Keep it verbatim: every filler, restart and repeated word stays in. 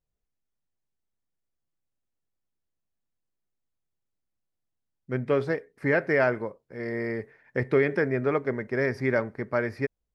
Entonces, fíjate algo, eh, estoy entendiendo lo que me quieres decir, aunque pareciera